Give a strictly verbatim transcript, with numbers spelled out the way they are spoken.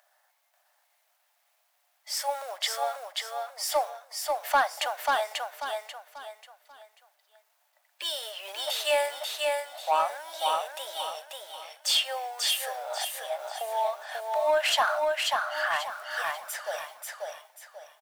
苏幕遮送送范仲范仲淹，碧云天天黄叶地地，秋色连波波上波上寒寒翠翠翠。